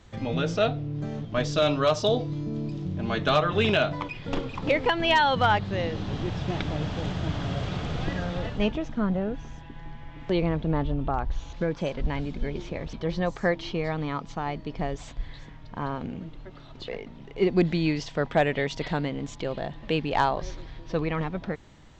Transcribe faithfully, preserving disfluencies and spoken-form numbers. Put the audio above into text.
Melissa, my son Russell, and my daughter Lena. Here come the owl boxes. Nature's condos. So you're gonna have to imagine the box rotated ninety degrees here. There's no perch here on the outside because um, it, it would be used for predators to come in and steal the baby owls. So we don't have a perch.